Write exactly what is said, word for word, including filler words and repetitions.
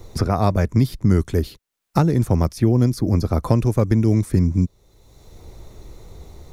unserer Arbeit nicht möglich. Alle Informationen zu unserer Kontoverbindung finden